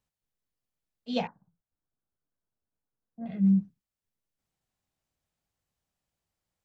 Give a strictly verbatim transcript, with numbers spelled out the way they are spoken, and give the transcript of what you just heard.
Iya. Mm-mm.